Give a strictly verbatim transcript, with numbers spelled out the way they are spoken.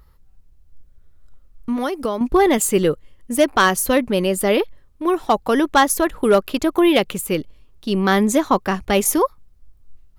মই গম পোৱা নাছিলো যে পাছৱৰ্ড মেনেজাৰে মোৰ সকলো পাছৱৰ্ড সুৰক্ষিত কৰি ৰাখিছিল। কিমান যে সকাহ পাইছোঁ।